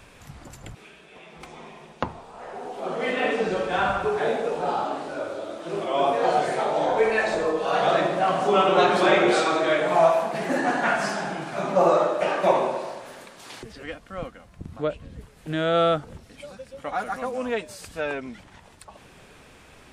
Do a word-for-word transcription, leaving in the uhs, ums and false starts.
Did we get a program? What? No. I, I got one against um,